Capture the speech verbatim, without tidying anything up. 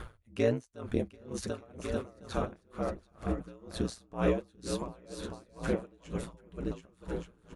Against them against the time for those who aspire to the privilege of